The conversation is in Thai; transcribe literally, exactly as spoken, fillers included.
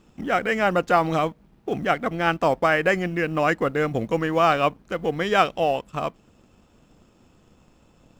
อยากได้งานประจำครับผมอยากทำงานต่อไปได้เงินเดือนน้อยกว่าเดิมผมก็ไม่ว่าครับแต่ผมไม่อยากออกครับ